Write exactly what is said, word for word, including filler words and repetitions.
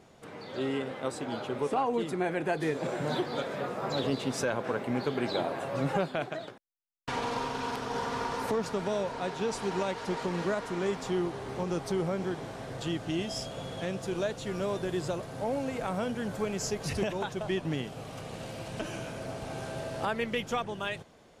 E é o seguinte, eu vou Só a aqui... última é verdadeira. A gente encerra por aqui. Muito obrigado. First of all, I just would like to congratulate you on the two hundred G Ps and to let you know there is only one hundred twenty-six to go to beat me. I'm in big trouble, mate.